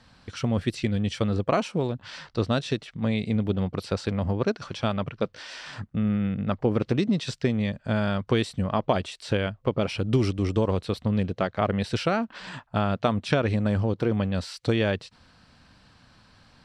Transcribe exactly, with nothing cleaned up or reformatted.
Якщо ми офіційно нічого не запрашували, то значить ми і не будемо про це сильно говорити. Хоча, наприклад, по вертолітній частині поясню, Apache – це, по-перше, дуже-дуже дорого, це основний літак армії США. Там черги на його отримання стоять